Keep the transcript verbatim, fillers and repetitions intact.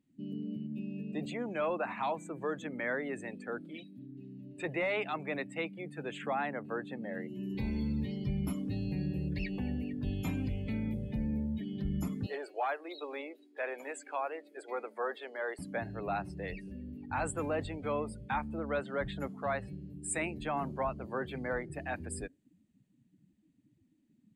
Did you know the House of Virgin Mary is in Turkey? Today, I'm going to take you to the Shrine of Virgin Mary. It is widely believed that in this cottage is where the Virgin Mary spent her last days. As the legend goes, after the resurrection of Christ, Saint John brought the Virgin Mary to Ephesus.